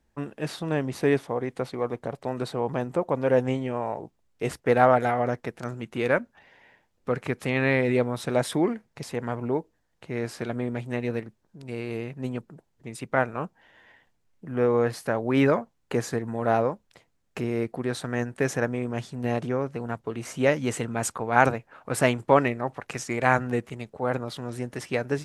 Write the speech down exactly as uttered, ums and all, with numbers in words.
Es una de mis series favoritas, igual de cartón de ese momento. Cuando era niño esperaba la hora que transmitieran, porque tiene, digamos, el azul, que se llama Blue, que es el amigo imaginario del eh, niño principal, ¿no? Luego está Guido, que es el morado, que curiosamente es el amigo imaginario de una policía y es el más cobarde. O sea, impone, ¿no? Porque es grande, tiene cuernos, unos dientes gigantes